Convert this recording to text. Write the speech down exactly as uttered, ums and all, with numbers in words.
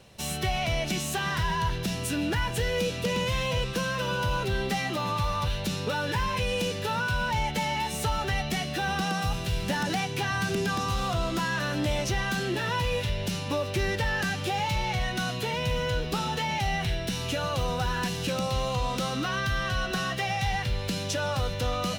ステージさつまずいて転んでも笑い声で染めてこう誰かの真似じゃない僕だけのテンポで今日は今日のままでちょっと